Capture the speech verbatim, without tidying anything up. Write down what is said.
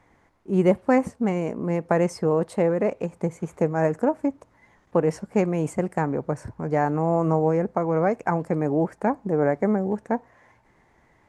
Y después me, me pareció chévere este sistema del CrossFit. Por eso es que me hice el cambio. Pues ya no, no voy al Power Bike, aunque me gusta, de verdad que me gusta.